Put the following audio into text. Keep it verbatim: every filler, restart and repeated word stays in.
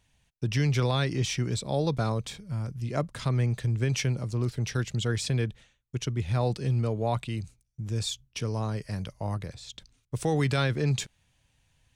The June-July issue is all about uh, the upcoming convention of the Lutheran Church Missouri Synod, which will be held in Milwaukee this July and August. Before we dive into